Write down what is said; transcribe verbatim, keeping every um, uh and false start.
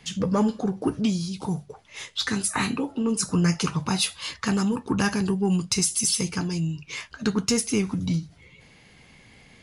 baba mukuru kudii ikoko zvikanzi ando kunonzi kunakirwa pacho kana muri kuda kandombo mutestisa ikamanini kati kutesti yekudii